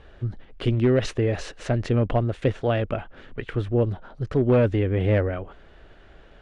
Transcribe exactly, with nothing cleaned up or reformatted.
King Eurystheus sent him upon the fifth labour, which was one little worthier a hero.